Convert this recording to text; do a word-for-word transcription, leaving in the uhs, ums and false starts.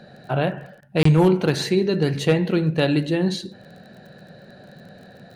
È inoltre sede del Centro Intelligence